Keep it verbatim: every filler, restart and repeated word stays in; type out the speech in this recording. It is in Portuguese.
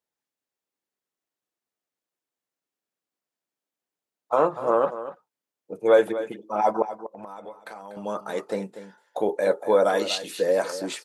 Aham. Você vai ver que tem uma água água uma água calma, aí tem tem co eh, corais diversos.